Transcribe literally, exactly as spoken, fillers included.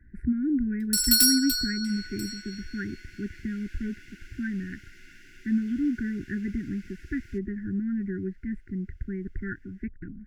A small boy was busily reciting the phases of the fight, which now approached its climax, and the little girl evidently suspected that her monitor was destined to play the part of victim.